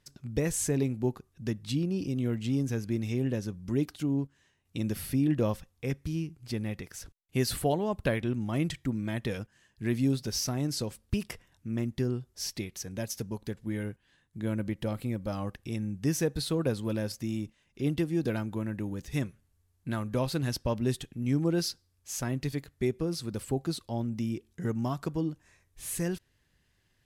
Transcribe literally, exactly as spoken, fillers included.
best-selling book, The Genie in Your Genes, has been hailed as a breakthrough in the field of epigenetics. His follow-up title, Mind to Matter, reviews the science of peak mental states. And that's the book that we're going to be talking about in this episode, as well as the interview that I'm going to do with him. Now, Dawson has published numerous scientific papers with a focus on the remarkable self